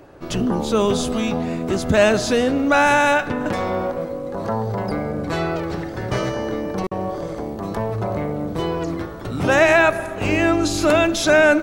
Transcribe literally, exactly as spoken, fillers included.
Tune so sweet is passing by. Laugh in the sunshine.